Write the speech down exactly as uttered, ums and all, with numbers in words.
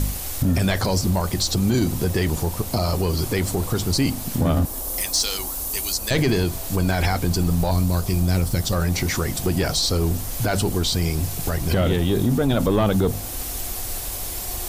Mm-hmm. And that caused the markets to move the day before, uh, what was it, day before Christmas Eve. Wow. And so it was negative when that happens in the bond market, and that affects our interest rates. But yes, so that's what we're seeing right now. Got it. Yeah, you're bringing up a lot of good